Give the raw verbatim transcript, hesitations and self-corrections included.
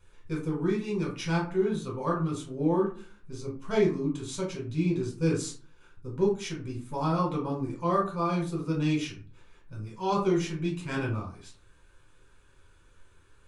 If the reading of chapters of Artemus Ward is a prelude to such a deed as this, the book should be filed among the archives of the nation, and the author should be canonized.